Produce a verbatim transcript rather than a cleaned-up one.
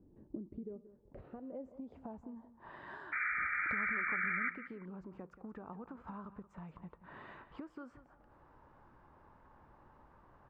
Und Peter kann es nicht fassen. Du hast mir ein Kompliment gegeben, du hast mich als guter Autofahrer bezeichnet. Justus,